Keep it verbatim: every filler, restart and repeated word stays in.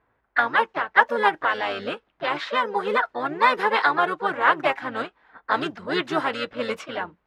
আমার টাকা তোলার পালা এলে ক্যাশিয়ার মহিলা অন্যায়ভাবে আমার উপর রাগ দেখানোয় আমি ধৈর্য হারিয়ে ফেলেছিলাম।